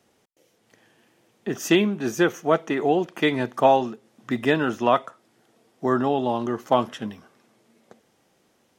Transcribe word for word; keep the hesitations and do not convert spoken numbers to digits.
It seemed as if what the old king had called beginner's luck were no longer functioning.